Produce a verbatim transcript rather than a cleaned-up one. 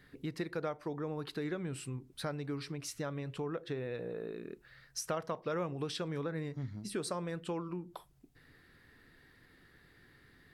Yeteri kadar programa vakit ayıramıyorsun. Seninle görüşmek isteyen mentorlar, şey, startuplar var ama ulaşamıyorlar. Hani hı hı. istiyorsan mentorluk